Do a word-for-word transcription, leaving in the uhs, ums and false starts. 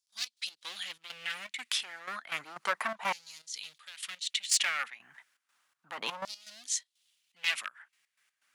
White people have been known to kill and eat their companions in preference to starving, but Indians, never.